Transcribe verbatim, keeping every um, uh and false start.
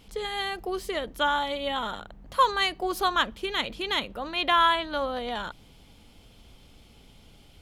เจ๊กูเสียใจอ่ะทำไมกูสมัครที่ไหนที่ไหนก็ไม่ได้เลยอ่ะ